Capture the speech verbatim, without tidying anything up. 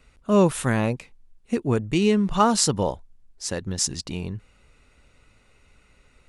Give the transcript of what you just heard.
"Oh, Frank, it would be impossible," said Missus Dean.